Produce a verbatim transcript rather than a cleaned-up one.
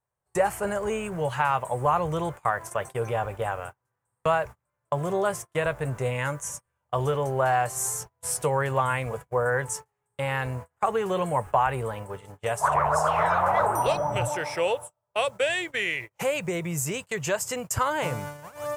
definitely will have a lot of little parts like Yo Gabba Gabba, but a little less get up and dance, a little less storyline with words, and probably a little more body language and gestures. Look, Mister Schultz, a baby! Hey, baby Zeke, you're just in time.